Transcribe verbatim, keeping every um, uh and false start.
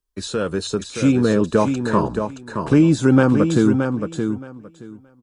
service at gmail dot com. Please remember to remember to